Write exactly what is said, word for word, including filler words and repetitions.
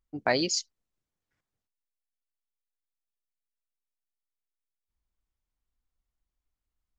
un país.